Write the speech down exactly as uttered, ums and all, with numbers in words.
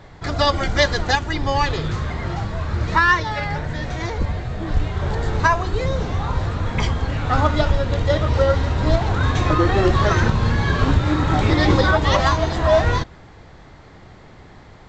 Comes over and visits every morning. Hi, you gonna come visit? How are you? I hope you're having a good day, but where are your kids? Are they going to catch you? You didn't leave them for the trip?